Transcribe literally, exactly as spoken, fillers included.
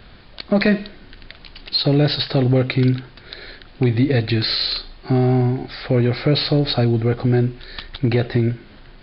Okay, so let's start working with the edges. Uh, for your first solves, I would recommend getting